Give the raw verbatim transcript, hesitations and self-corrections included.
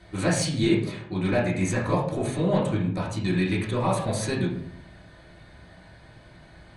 vaciller au-delà des désaccords profonds entre une partie de l'électorat français de